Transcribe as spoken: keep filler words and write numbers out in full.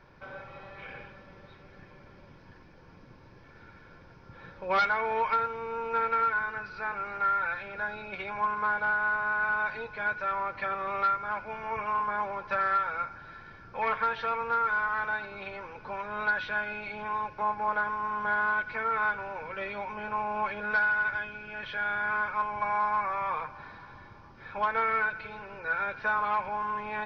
ولو أننا نزلنا إليهم الملائكة وكلمهم الموتى وحشرنا عليهم كل شيء قبلا ما كانوا ليؤمنوا إلا أن يشاء الله ولكن أكثرهم